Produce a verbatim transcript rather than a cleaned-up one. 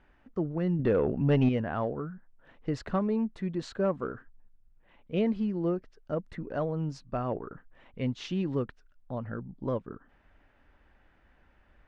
the window many an hour, his coming to discover. And he looked up to Ellen's bower, and she looked on her lover.